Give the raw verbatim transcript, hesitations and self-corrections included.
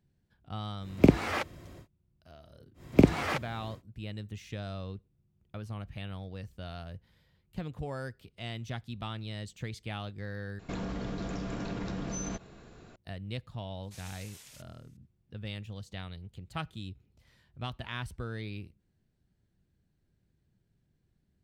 Um, uh, talked about the end of the show. I was on a panel with uh, Kevin Cork and Jackie Banez, Trace Gallagher, a Nick Hall guy, uh, evangelist down in Kentucky, about the Asbury